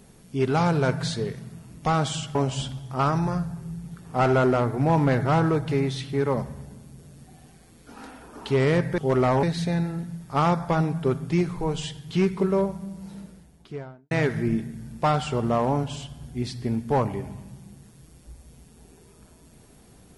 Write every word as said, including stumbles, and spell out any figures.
ηλάλαξε πάσχος άμα, αλλά λαγμό μεγάλο και ισχυρό, και έπε ο λαός άπαν το τείχος κύκλο, και ανέβη πας ο λαός εις την πόλη.